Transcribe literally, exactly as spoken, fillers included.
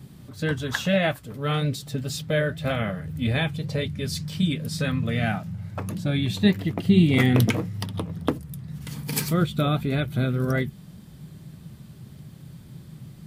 There's a shaft that runs to the spare tire. You have to take this key assembly out. So you stick your key in. First off, you have to have the right